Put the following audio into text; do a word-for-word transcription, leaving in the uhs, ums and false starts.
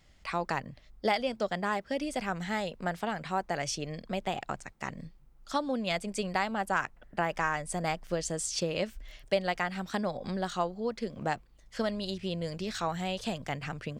เท่ากันและเรียงตัวกันได้เพื่อที่จะทำให้มันฝรั่งทอดแต่ละชิ้นไม่แตกออกจากกันข้อมูลเนี้ยจริงๆได้มาจากรายการ Snack versus Chef เป็นรายการทำขนมแล้วเขาพูดถึงแบบคือมันมี อี พี นึงที่เขาให้แข่งกันทำ Pringles